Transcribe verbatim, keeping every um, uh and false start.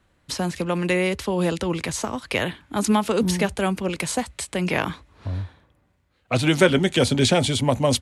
svenska blommor, det är två helt olika saker. Alltså man får uppskatta mm. dem på olika sätt, tänker jag. Mm. Alltså det är väldigt mycket, alltså det känns ju som att man